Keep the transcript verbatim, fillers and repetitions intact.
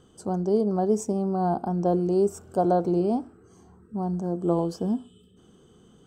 So வந்து இந்த மாதிரி சேம் அந்த லேஸ் கலர்லேயே வந்த ப்ளவுஸு.